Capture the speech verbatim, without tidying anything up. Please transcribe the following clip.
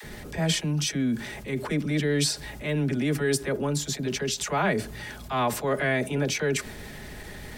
passion to equip leaders and believers that wants to see the church thrive uh, for uh, in the church.